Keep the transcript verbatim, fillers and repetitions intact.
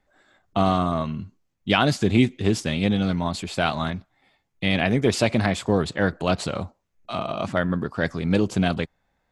Um, Giannis did he, his thing. He had another monster stat line. And I think their second high scorer was Eric Bledsoe, uh, if I remember correctly. Middleton had like